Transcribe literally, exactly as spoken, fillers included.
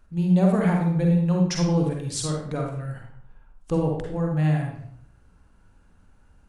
me never having been in no trouble of any sort, governor, though a poor man.